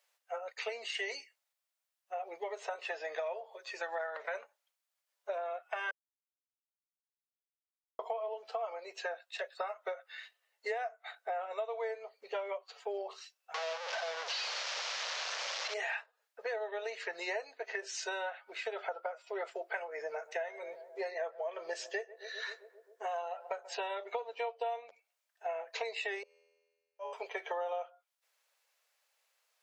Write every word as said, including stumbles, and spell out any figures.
Uh, a clean sheet uh, with Robert Sanchez in goal, which is a rare event. Uh, and for quite a long time, I need to check that. But yeah, uh, another win. We go up to fourth. Uh, and yeah, a bit of a relief in the end because uh, we should have had about three or four penalties in that game, and we only had one and missed it. Uh, but uh, we got the job done. Uh, clean sheet from Cucurella.